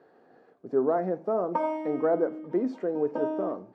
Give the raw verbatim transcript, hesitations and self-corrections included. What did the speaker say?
with your right hand thumb and grab that B string with your thumb.